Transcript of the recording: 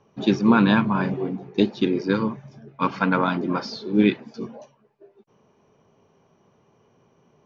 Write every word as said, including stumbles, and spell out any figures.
Icyiza Imana yampaye ngo ngitekerezeho, abafana banjye mbasure tu.